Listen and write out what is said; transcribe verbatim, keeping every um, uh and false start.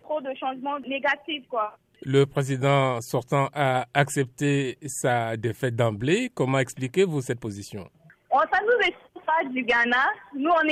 trop de changements négatifs, quoi. Le président sortant a accepté sa défaite d'emblée. Comment expliquez-vous cette position? On, ça nous est pas du Ghana. Nous, on est